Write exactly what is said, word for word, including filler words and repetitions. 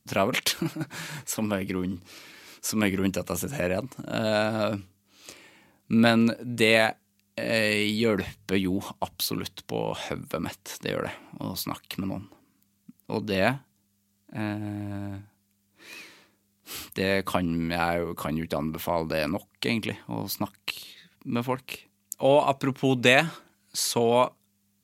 travelt, som er grunn, som er grunn til at jeg sitter her igjen. Uh, men det uh, hjelper jo absolutt på høvet mitt, det gjør det, å snakke med noen. Og det... Uh, Det kan jeg kan jo ikke anbefale det nok, egentlig, å snakke med folk. Og apropos det, så